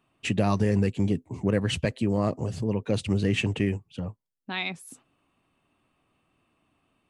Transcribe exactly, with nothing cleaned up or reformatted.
you dialed in, they can get whatever spec you want with a little customization too. So nice.